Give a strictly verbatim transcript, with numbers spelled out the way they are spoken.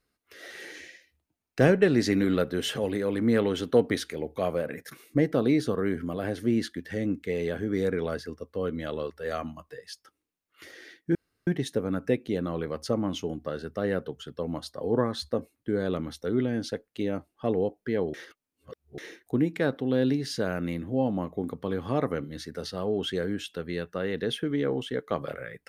Täydellisin yllätys oli, oli mieluisat opiskelukaverit. Meitä oli iso ryhmä, lähes viisikymmentä henkeä ja hyvin erilaisilta toimialoilta ja ammateista. Yhdistävänä tekijänä olivat samansuuntaiset ajatukset omasta urasta, työelämästä yleensäkin ja halu oppia uutta. Kun ikää tulee lisää, niin huomaa kuinka paljon harvemmin sitä saa uusia ystäviä tai edes hyviä uusia kavereita.